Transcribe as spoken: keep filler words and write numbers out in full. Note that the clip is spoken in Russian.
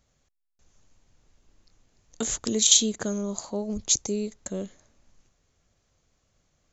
включи канал хоум четыре к